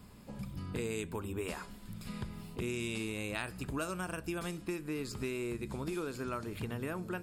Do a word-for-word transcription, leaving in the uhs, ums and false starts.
eh, Polibea. Eh, articulado narrativamente desde, de, como digo, desde la originalidad de un plan